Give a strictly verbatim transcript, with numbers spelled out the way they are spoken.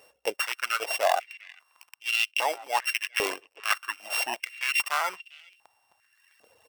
and take another shot. What I don't want you to do after you shoot the first time